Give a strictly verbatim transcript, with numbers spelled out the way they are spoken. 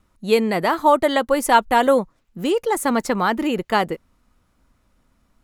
என்னதான் ஹோட்டல்ல போய் சாப்பிட்டாலும் வீட்ல சமைச்ச மாதிரி இருக்காது.